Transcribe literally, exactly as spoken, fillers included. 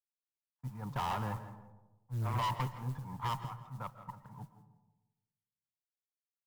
สี่เหลี่ยมจ๋าเลยแล้วเราค่อยนึกถึงภาพที่แบบมันเป็นรูป